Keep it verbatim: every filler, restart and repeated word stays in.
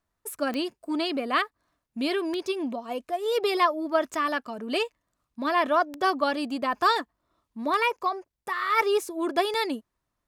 विशेष गरी कुनै बेला मेरो मिटिङ भएकै बेला उबर चालकहरूले मलाई रद्द गरिदिँदा त मलाई कम्ता रिस उठ्दैन नि।